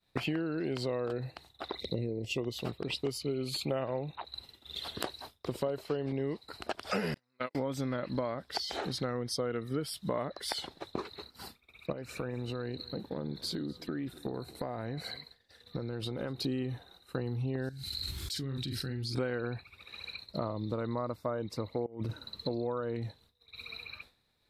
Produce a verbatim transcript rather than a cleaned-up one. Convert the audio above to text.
Here is our, oh, here, let's show this one first. This is now the five frame nuke that was in that box is now inside of this box. Five frames, right? Like one, two, three, four, five. Then there's an empty frame here, two empty frames there um, that I modified to hold a Warray